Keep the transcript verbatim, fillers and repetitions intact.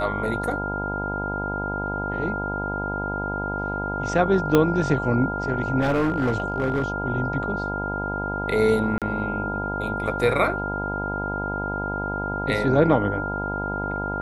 América. Ok. ¿Y sabes dónde se, se originaron los Juegos Olímpicos? En Inglaterra. ¿En Ciudad? No, ¿verdad?